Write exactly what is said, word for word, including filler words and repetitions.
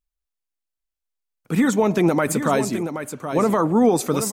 But here's one thing that might surprise you. One of our rules for the